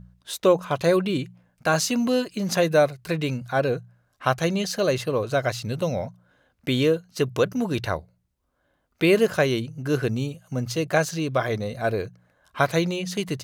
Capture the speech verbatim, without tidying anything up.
Stuck हाथायावदि दासिमबो इनसाइडार trading आरो हाथाइनि सोलाय-सोल' जागासिनो दङ, बेयो जोबोद मुगैथाव। बे रोखायै गोहोनि मोनसे गाज्रि बाहायनाय आरो हाथाइनि सैथोथिखौ